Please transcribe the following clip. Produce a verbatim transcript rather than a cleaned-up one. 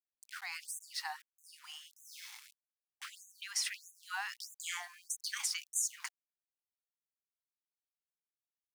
creative theatre, we new Australian work and classics.